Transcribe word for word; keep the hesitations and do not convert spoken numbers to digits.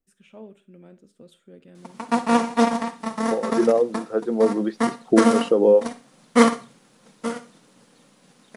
geschaut, wenn du meintest, du hast früher gerne. Boah, die Namen sind halt immer so richtig komisch, aber